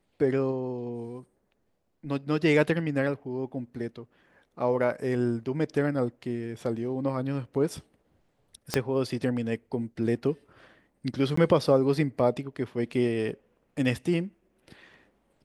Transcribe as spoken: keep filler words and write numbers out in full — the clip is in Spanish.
pero no, no llegué a terminar el juego completo. Ahora, el Doom Eternal que salió unos años después, ese juego sí terminé completo. Incluso me pasó algo simpático que fue que en Steam